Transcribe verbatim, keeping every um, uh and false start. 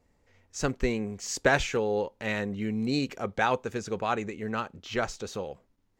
something special and unique about the physical body, that you're not just a soul.